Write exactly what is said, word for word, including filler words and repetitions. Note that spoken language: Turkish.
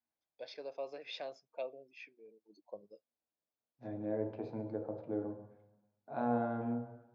Başka da fazla bir şansım kaldığını düşünmüyorum bu konuda. Yani evet, kesinlikle katılıyorum. Emm